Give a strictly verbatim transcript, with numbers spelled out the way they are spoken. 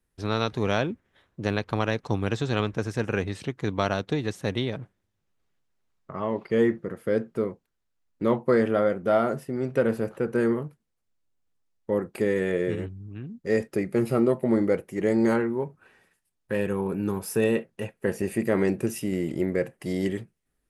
persona natural, ya en la Cámara de Comercio solamente haces el registro que es barato y ya estaría. Ah, ok, perfecto. No, pues la verdad sí me interesó este tema porque Ujú. estoy pensando como invertir en algo, pero no sé específicamente si invertir.